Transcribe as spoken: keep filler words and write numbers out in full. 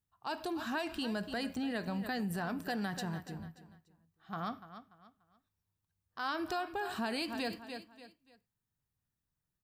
और तुम हर कीमत पर इतनी रकम का इंतजाम करना चाहते हो। हाँ, आमतौर पर हर एक व्यक्ति